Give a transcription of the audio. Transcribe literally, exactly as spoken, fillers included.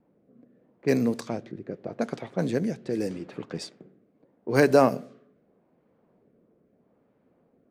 كاين النطقات اللي كتعطى كتعطى لجميع التلاميذ في القسم، وهذا